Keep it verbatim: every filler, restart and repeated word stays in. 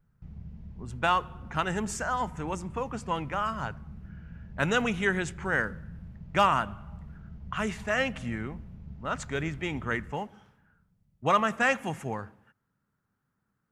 It was about kind of himself. It wasn't focused on God. And then we hear his prayer. God, I thank you. Well, that's good. He's being grateful. What am I thankful for?